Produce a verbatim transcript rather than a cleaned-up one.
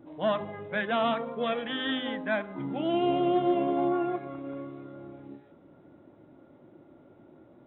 Forse l'acqua leader gut.